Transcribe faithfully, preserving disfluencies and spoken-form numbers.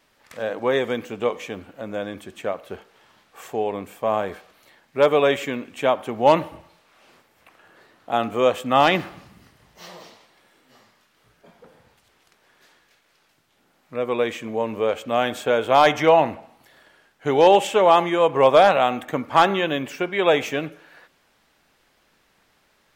uh, way of introduction and then into chapter four and five. Revelation chapter one and verse nine. Revelation one verse nine says, I, John, who also am your brother and companion in tribulation